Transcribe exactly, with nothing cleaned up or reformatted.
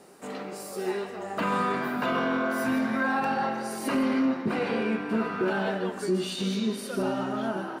But she's far.